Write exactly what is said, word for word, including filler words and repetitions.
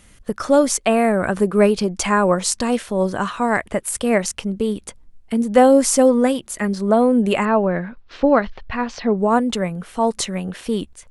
The close air of the grated tower stifles a heart that scarce can beat, and though so late and lone the hour, forth pass her wandering, faltering feet.